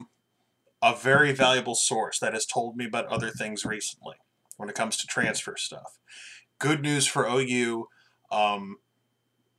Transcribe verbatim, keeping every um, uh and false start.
a very valuable source that has told me about other things recently when it comes to transfer stuff. Good news for O U. Um,